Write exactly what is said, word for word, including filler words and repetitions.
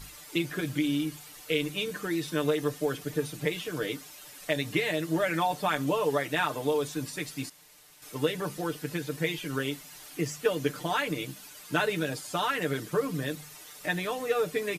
It could be an increase in the labor force participation rate. And again, we're at an all-time low right now, the lowest since sixty. The labor force participation rate is still declining, not even a sign of improvement. And the only other thing they